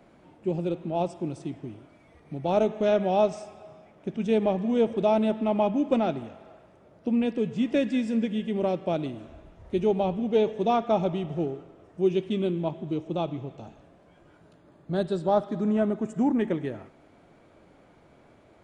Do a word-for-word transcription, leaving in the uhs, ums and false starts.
जो हज़रत मुआज़ को नसीब हुई। मुबारक हो मुआज़ कि तुझे महबूब खुदा ने अपना महबूब बना लिया। तुमने तो जीते जी ज़िंदगी की मुराद पा ली कि जो महबूब खुदा का हबीब हो वो यकीनन महबूब खुदा भी होता है। मैं जज्बात की दुनिया में कुछ दूर निकल गया।